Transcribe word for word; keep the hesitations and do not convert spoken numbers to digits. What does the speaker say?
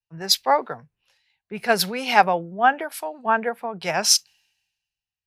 this program because we have a wonderful, wonderful guest